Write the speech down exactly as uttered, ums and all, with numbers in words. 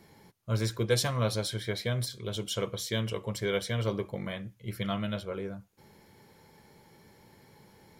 Es discuteixen les associacions, les observacions o consideracions al document i finalment es valida.